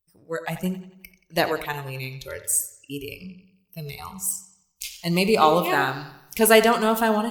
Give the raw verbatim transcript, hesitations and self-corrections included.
we're, I think that we're kind of leaning towards eating the males. And maybe all of yeah. them. Because I don't know if I want to